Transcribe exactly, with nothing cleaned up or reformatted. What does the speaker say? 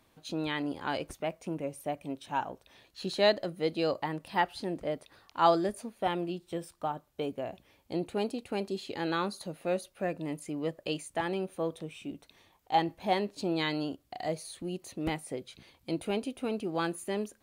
Chinyani are expecting their second child. She shared a video and captioned it, "Our little family just got bigger." In twenty twenty, she announced her first pregnancy with a stunning photo shoot and penned Chinyani a sweet message. In twenty twenty-one, Sims